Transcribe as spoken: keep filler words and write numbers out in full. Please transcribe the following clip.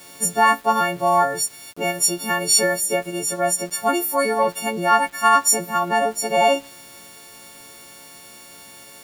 Backline bars. Genesee County Sheriff's deputies arrested twenty-four-year-old Kenyatta Cox in Palmetto today.